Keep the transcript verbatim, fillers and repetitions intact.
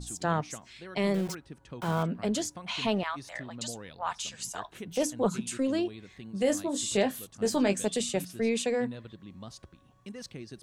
stops and um, and just hang out there, like just watch yourself. This will truly, this will shift, this will make such a shift for you, Sugar. In this case, it's